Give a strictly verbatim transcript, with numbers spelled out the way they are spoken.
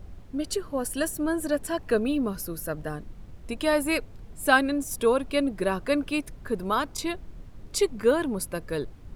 مےٚ چھ حوصلس منٛز رژھاہ کمی محسوس سپدان تکیاز سانین سٹور کین گراکن کِتھۍ خدمات چھ چھ غیر مستقل۔